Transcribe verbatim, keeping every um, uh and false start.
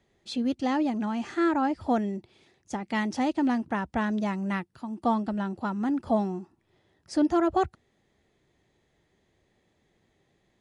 ชีวิตแล้วอย่างน้อยห้าร้อยคนจากการใช้กำลังปราบปรามอย่างหนักของกองกำลังความมั่นคงศูนย์ทรพจน์